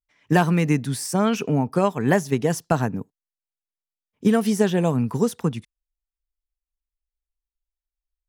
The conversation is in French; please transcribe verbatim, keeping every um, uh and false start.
l'Armée des douze singes ou encore Las Vegas Parano. Il envisage alors une grosse production